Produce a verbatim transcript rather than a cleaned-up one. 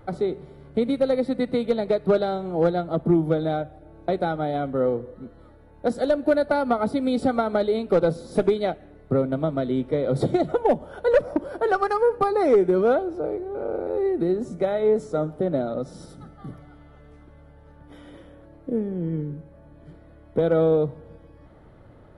Kasi hindi talaga siya titigil hanggat walang, walang approval na, ay tama yan bro. Tapos alam ko na tama kasi minsan mamaliin ko, tapos sabihin niya, bro naman mali kayo. O sige, alam mo, alam mo, alam mo naman pala eh, di ba? So, uh, this guy is something else. Pero,